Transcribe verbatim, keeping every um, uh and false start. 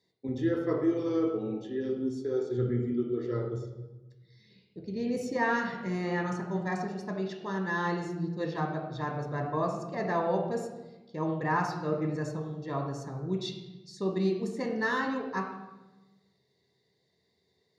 Bom dia, Fabiola. Bom dia, Lúcia. Seja bem-vindo, doutor Jarbas. Eu queria iniciar é, a nossa conversa justamente com a análise do doutor Jarbas Barbosa, que é da OPAS, que é um braço da Organização Mundial da Saúde, sobre o cenário atual